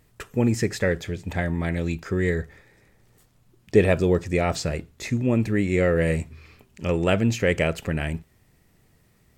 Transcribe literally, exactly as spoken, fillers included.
twenty-six starts for his entire minor league career. Did have the work of the offside. two point one three E R A, eleven strikeouts per nine.